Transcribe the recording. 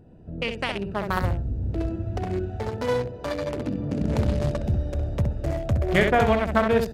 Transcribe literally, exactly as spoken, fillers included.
Estar informado. ¿Qué tal? Buenas tardes.